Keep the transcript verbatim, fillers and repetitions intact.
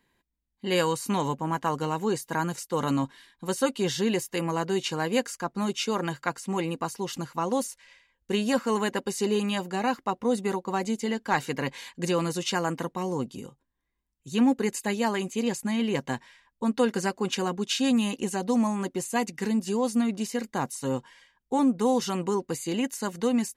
Лео снова помотал головой из стороны в сторону. Высокий, жилистый молодой человек с копной черных, как смоль, непослушных волос приехал в это поселение в горах по просьбе руководителя кафедры, где он изучал антропологию. Ему предстояло интересное лето. Он только закончил обучение и задумал написать грандиозную диссертацию. Он должен был поселиться в доме